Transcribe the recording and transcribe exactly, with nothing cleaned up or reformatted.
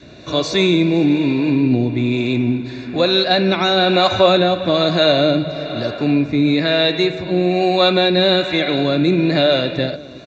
خصيم مبين والأنعام خلقها لكم فيها دفء ومنافع ومنها تأكلون